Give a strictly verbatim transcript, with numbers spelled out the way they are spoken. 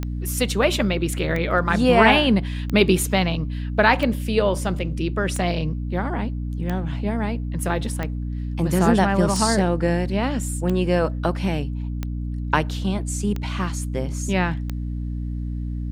situation may be scary or my yeah. brain may be spinning, but I can feel something deeper saying, you're all right. You're all right. You're all right. And so I just like and massage doesn't that my feel little heart. So good? Yes. When you go, okay, I can't see past this. Yeah.